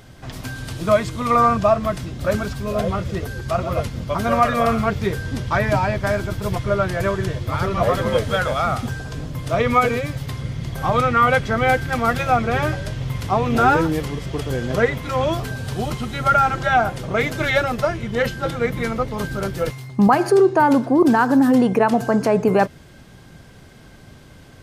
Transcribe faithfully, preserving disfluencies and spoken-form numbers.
ಇದು ಹೈಸ್ಕೂಲ್ಗಳನ್ನು ಬಾರ್ ಮಾಡಿಸಿ, ಪ್ರೈಮರಿ ಸ್ಕೂಲ್ಗಳನ್ನು ಮಾಡಿಸಿ, ಬಾರ್ಗಳು ಅಂಗನವಾಡಿಗಳನ್ನು ಮಾಡಿಸಿ, ಆಯಾ ಆಯಾ ಕಾರ್ಯಕರ್ತರು ಮಕ್ಕಳೆಲ್ಲ ಎಡೆ ಹೊಡಿಲಿ. ದಯಮಾಡಿ ಅವನ ನಾಳೆ ಕ್ಷಮೆ ಯಾಚನೆ ಮಾಡಲಿಲ್ಲ ಅಂದ್ರೆ ಅವನ್ನ ರೈತರು ಊರು ಸುದ್ದಿ ಬೇಡ, ನಮಗೆ ರೈತರು ಏನು ಅಂತ ಈ ದೇಶದಲ್ಲಿ ರೈತರು ಏನಂತ ತೋರಿಸ್ತಾರೆ ಅಂತ ಹೇಳಿ. ಮೈಸೂರು ತಾಲೂಕು ನಾಗನಹಳ್ಳಿ ಗ್ರಾಮ ಪಂಚಾಯಿತಿ ವ್ಯಾಪ್ತಿ